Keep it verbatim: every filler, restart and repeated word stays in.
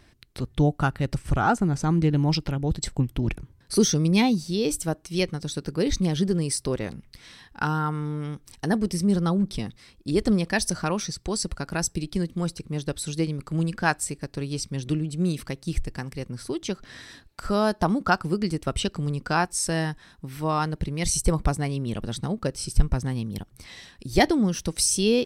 то, то, как эта фраза на самом деле может работать в культуре. Слушай, у меня есть в ответ на то, что ты говоришь, неожиданная история. Она будет из мира науки, и это, мне кажется, хороший способ как раз перекинуть мостик между обсуждениями коммуникации, которые есть между людьми в каких-то конкретных случаях, к тому, как выглядит вообще коммуникация в, например, системах познания мира, потому что наука — это система познания мира. Я думаю, что все